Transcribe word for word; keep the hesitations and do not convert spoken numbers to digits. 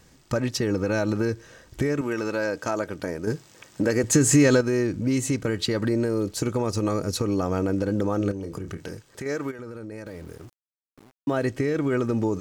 பரீட்சை எழுதுகிற அல்லது தேர்வு எழுதுகிற காலகட்டம் இது. இந்த ஹெச்எஸ்சி அல்லது பிசி பரீட்சை அப்படின்னு சுருக்கமாக சொன்ன சொல்லலாம் வேணாம், இந்த ரெண்டு மாநிலங்களையும் குறிப்பிட்டு தேர்வு எழுதுகிற நேரம் இது. மாதிரி தேர்வு எழுதும்போது